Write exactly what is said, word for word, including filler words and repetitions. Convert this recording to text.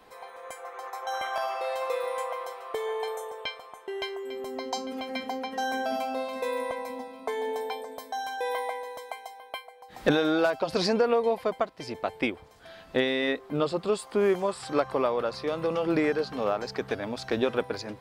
La construcción del logo fue participativo. Eh, nosotros tuvimos la colaboración de unos líderes nodales que tenemos, que ellos representan